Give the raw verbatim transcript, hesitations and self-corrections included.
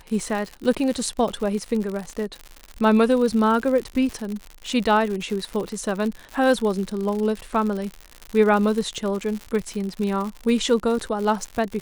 he said, looking at a spot where his finger rested. My mother was Margaret Beaton. She died when she was forty-seven. Hers wasn't a long-lived family. We are our mother's children, Britty and me are. We shall go to our last bed